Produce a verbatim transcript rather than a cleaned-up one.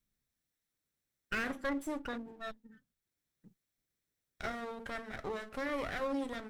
عارفة انتي كان اه كان واقعي قوي لما